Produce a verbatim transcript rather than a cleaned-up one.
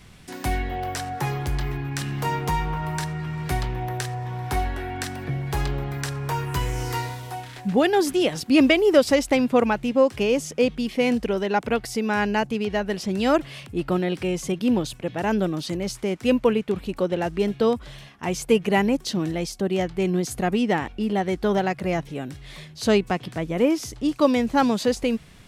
Buenos días, bienvenidos a este informativo que es epicentro de la próxima Natividad del Señor y con el que seguimos preparándonos en este tiempo litúrgico del Adviento a este gran hecho en la historia de nuestra vida y la de toda la creación. Soy Paqui Pallarés y comenzamos este informativo